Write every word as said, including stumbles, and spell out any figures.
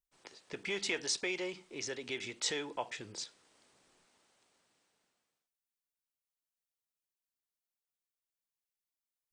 The beauty of the Speedy is that it gives you two options.